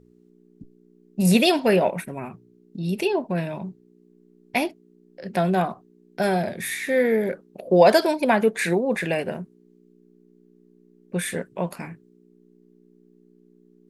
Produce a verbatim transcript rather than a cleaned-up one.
一定会有是吗？一定会有。哎，呃等等，呃，是活的东西吗？就植物之类的？不是。OK。